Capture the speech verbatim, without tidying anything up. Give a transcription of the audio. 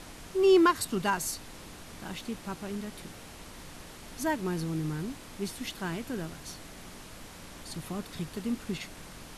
Nie machst du das. Da steht Papa in der Tür. Sag mal, Sohnemann, willst du Streit oder was? Sofort kriegt er den Plüsch.